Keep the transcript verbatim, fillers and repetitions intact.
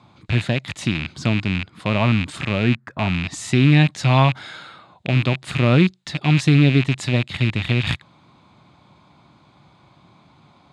perfekt sein, sondern vor allem Freude am Singen zu haben und auch die Freude am Singen wieder zu wecken in der Kirche.